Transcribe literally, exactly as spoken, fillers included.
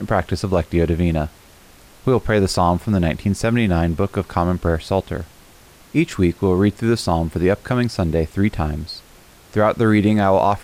and practice of Lectio Divina. We will pray the psalm from the nineteen seventy-nine Book of Common Prayer Psalter. Each week we will read through the psalm for the upcoming Sunday three times. Throughout the reading I will offer